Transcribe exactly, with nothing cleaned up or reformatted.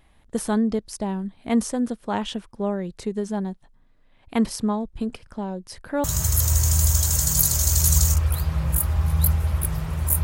The sun dips down and sends a flash of glory to the zenith, and small pink clouds curl